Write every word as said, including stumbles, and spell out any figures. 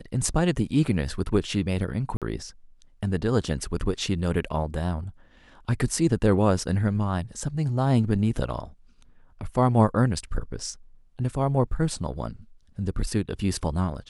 In spite of the eagerness with which she made her inquiries, and the diligence with which she noted all down, I could see that there was in her mind something lying beneath it all, a far more earnest purpose, and a far more personal one than the pursuit of useful knowledge.